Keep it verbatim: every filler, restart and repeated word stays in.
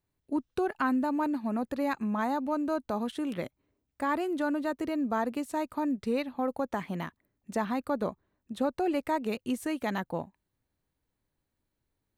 ᱩᱛᱛᱚᱨ ᱟᱱᱫᱟᱢᱟᱱ ᱦᱚᱱᱚᱛ ᱨᱮᱭᱟᱜ ᱢᱟᱭᱟᱵᱚᱱᱫᱚᱨ ᱛᱚᱦᱚᱥᱤᱞ ᱨᱮ ᱠᱟᱨᱮᱱ ᱡᱚᱱᱚᱡᱟᱹᱛᱤ ᱨᱮᱱ ᱵᱟᱨᱜᱮᱥᱟᱭ ᱠᱷᱚᱱ ᱰᱷᱮᱨ ᱦᱚᱲ ᱠᱚ ᱛᱟᱦᱮᱸᱱᱟ, ᱡᱟᱦᱟᱸᱭ ᱠᱚᱫᱚ ᱡᱷᱚᱛᱚ ᱞᱮᱠᱟᱜᱮ ᱤᱥᱟᱹᱭ ᱠᱟᱱᱟ ᱠᱚ ᱾